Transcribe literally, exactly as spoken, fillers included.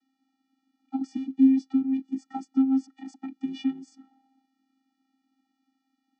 Foxy appears to meet his customers' expectations.